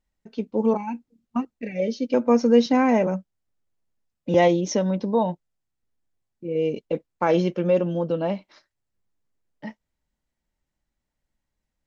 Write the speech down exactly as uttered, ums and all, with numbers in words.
Aqui por lá tem uma creche que eu posso deixar ela. E aí isso é muito bom. É, é país de primeiro mundo, né?